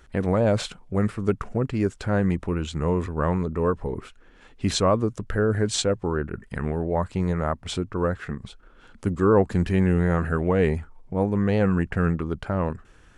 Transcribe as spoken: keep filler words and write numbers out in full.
And last, when for the twentieth time he put his nose around the doorpost, he saw that the pair had separated and were walking in opposite directions, the girl continuing on her way, while the man returned to the town.